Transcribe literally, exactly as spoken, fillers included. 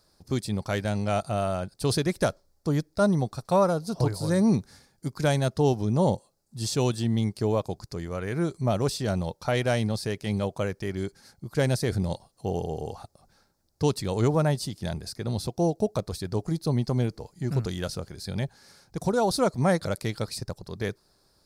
プーチンの会談が調整できたと言ったにもかかわらず、突然、はいはい、ウクライナ東部の自称人民共和国と言われる、まあ、ロシアの傀儡の政権が置かれているウクライナ政府の統治が及ばない地域なんですけども、そこを国家として独立を認めるということを言い出すわけですよね。でこれはおそらく前から計画してたことで、